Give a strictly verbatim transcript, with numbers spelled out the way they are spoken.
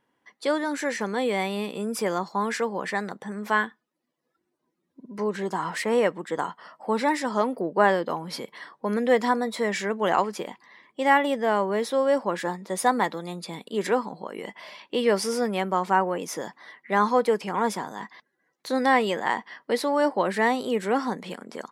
究竟是什么原因引起了黄石火山的喷发？不知道，谁也不知道。火山是很古怪的东西，我们对它们确实不了解。意大利的维苏威火山在三百多年前一直很活跃，一九四四年爆发过一次，然后就停了下来。自那以来，维苏威火山一直很平静。